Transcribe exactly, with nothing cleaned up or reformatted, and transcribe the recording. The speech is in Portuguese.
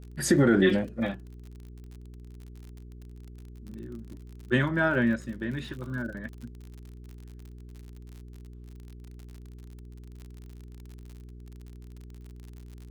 Segura ali, né? É. Meio- Bem Homem-Aranha, assim, bem no estilo Homem-Aranha.